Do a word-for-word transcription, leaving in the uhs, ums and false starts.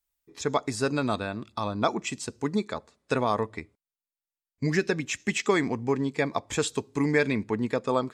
třeba i ze dne na den, ale naučit se podnikat trvá roky. Můžete být špičkovým odborníkem a přesto průměrným podnikatelem,